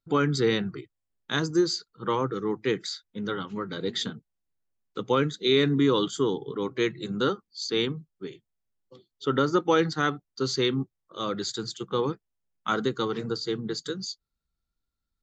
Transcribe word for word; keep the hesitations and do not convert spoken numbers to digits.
Points A and B. As this rod rotates in the downward direction, the points A and B also rotate in the same way. So does the points have the same uh, distance to cover? Are they covering the same distance?